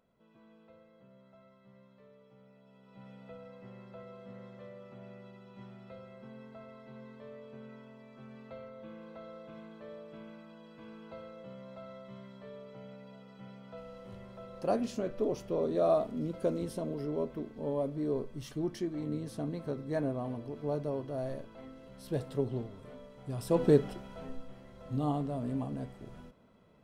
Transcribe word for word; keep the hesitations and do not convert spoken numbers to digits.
Tragično je to što ja nikad nisam u životu ovaj, bio isključiv i nisam nikad generalno gledao da je sve troglovo. Ja se opet nadam, imam neku